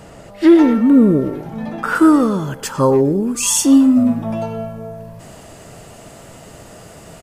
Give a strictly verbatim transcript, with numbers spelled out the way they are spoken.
日暮客愁新。